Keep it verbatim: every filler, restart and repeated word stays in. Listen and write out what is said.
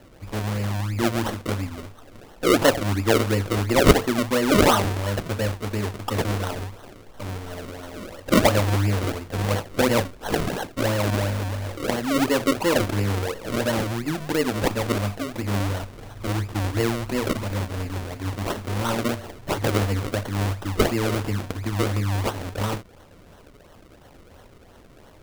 come un dopo cittadino. E infatti mi ricordo del collegato perché di quello hanno è scoperto per il cittadino. Poi è un milione, poi è un mi ricordo ancora che era un libro dove si chiama pubblico un leute, un magari un altro, perché deve essere una situazione che si vuole in